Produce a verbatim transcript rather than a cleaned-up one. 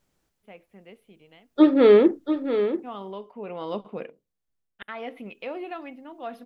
Sex and the City, né? Uhum, uhum. É uma loucura, uma loucura. Aí, assim, eu geralmente não gosto